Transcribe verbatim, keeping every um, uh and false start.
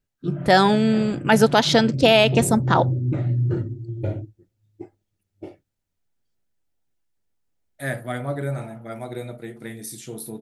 Então, mas eu tô achando que é, que é São Paulo. É, vai uma grana, né? Vai uma grana para ir, pra ir nesses shows todos.